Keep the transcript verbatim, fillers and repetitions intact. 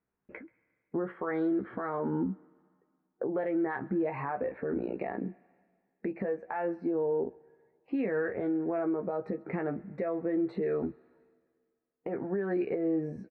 refrain from letting that be a habit for me again. Because as you'll hear in what I'm about to kind of delve into, it really is